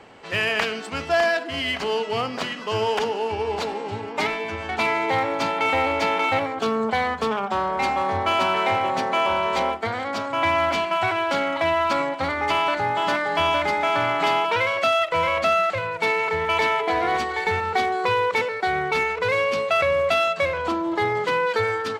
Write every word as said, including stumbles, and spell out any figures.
Ends with that evil one below.